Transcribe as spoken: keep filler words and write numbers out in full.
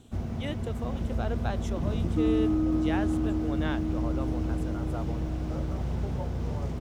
یه اتفاقی که برای بچه‌هایی که جذب هنر یا حالا منحصراً زبان